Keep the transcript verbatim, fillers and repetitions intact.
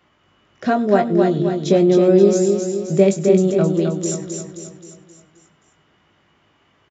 Come what may, January's destiny awaits.